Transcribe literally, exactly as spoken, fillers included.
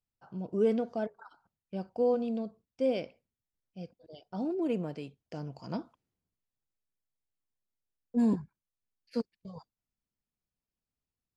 もう上野から夜行に乗って、えっとね、青森まで行ったのかな。うん。そうそう。